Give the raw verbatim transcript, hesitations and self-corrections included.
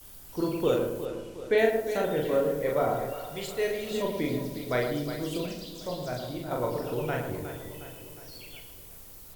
ग्रुपफोर pad सार्भेफोर एबा mystery shopping बायदि गुसुं समगान्थि हाबाफोरखौ नागिर।